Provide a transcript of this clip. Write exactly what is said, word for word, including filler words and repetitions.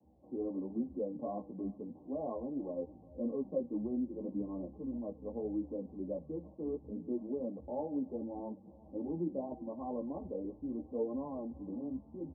here over the weekend, possibly some swell anyway. And it looks like the winds are going to be on it pretty much the whole weekend. So we got big surf and big wind all weekend long. And we'll be back Mahalo Monday to see what's going on. So the wind should